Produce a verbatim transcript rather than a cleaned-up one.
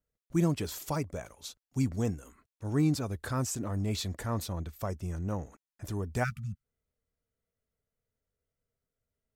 We don't just fight battles, we win them. Marines are the constant our nation counts on to fight the unknown. And through adaptable